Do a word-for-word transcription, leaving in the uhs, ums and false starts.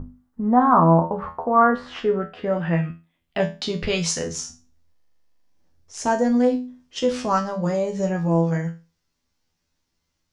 Now, of course, she would kill him at two paces. Suddenly, she flung away the revolver.